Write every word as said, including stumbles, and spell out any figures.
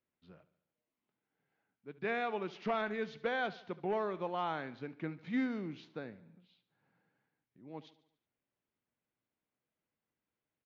up. The devil is trying his best to blur the lines and confuse things. He wants